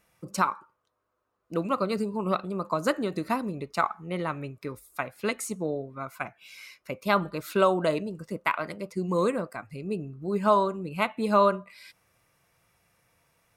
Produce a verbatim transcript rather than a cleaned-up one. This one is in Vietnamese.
được chọn. Đúng là có nhiều thứ không được chọn, nhưng mà có rất nhiều thứ khác mình được chọn, nên là mình kiểu phải flexible và phải phải theo một cái flow đấy, mình có thể tạo ra những cái thứ mới rồi cảm thấy mình vui hơn, mình happy hơn.